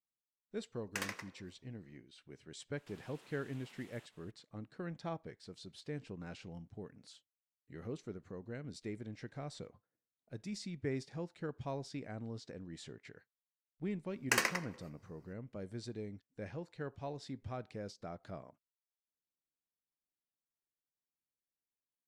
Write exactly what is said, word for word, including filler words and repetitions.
This program features interviews with respected healthcare industry experts on current topics of substantial national importance. Your host for the program is David Introcaso, a D C-based healthcare policy analyst and researcher. We invite you to comment on the program by visiting the healthcare policy podcast dot com.